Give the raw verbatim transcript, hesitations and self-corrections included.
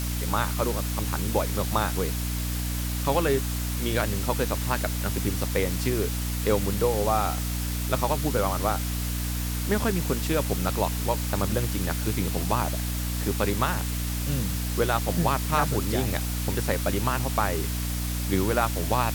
เขียนมาเขาดูคำถามนี้บ่อยมากๆเว้ยเขาก็เลยมีการหนึ่งเขาเคยสัมภาษณ์กับหนังสือพิมพ์สเปนชื่อเอลมุนโดว่าแล้วเขาก็พูดไปประมาณว่าไม่ค่อยมีคนเชื่อผมนักหรอกว่าแต่มันเป็นเรื่องจริงนะคือสิ่งที่ผมวาดอ่ะคือปริมาตรเวลาผมวาดภาพหุ่นนิ่งอ่ะผมจะใส่ปริมาตรเข้าไปหรือเวลาผมวาด